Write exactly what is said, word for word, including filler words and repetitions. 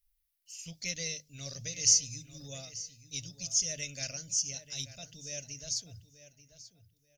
Zuk ere norbere zigilua edukitzearen garrantzia aipatu behar didazu?